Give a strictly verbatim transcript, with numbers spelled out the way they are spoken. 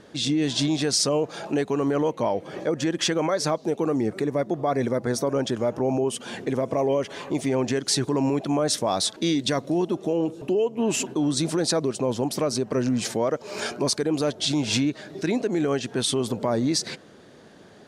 Dias de injeção na economia local. É o dinheiro que chega mais rápido na economia, porque ele vai para o bar, ele vai para o restaurante, ele vai para o almoço, ele vai para a loja, enfim, é um dinheiro que circula muito mais fácil. E, de acordo com todos os influenciadores que nós vamos trazer para Juiz de Fora, nós queremos atingir trinta milhões de pessoas no país.